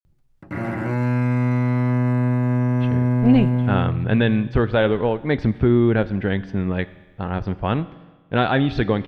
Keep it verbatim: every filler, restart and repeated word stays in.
Neat. Um, and then so we're excited, like, well, make some food, have some drinks, and like, I don't know, have some fun. And I, I'm used to going